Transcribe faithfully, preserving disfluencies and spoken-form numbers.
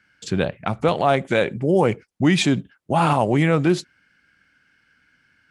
today. I felt like that, boy, we should, wow, well, you know, this